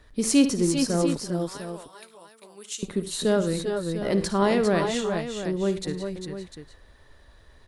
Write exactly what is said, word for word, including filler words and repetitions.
He seated himself. He could survey the entire ranch and waited.